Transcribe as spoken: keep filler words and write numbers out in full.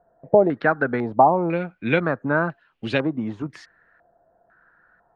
pas les cartes de baseball, là, là maintenant, vous avez des outils